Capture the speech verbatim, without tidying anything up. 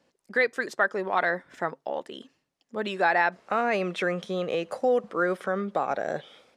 grapefruit sparkling water from Aldi. What do you got, Ab? I am drinking a cold brew from Bada.